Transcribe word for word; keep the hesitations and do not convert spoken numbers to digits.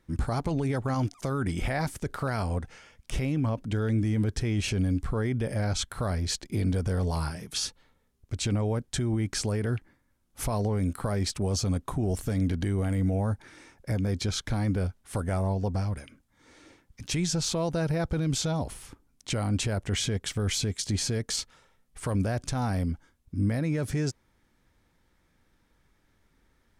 And probably around thirty, half the crowd, came up during the invitation and prayed to ask Christ into their lives. But you know what? Two weeks later, following Christ wasn't a cool thing to do anymore, and they just kind of forgot all about him. Jesus saw that happen himself. John chapter six, verse sixty-six, from that time, many of his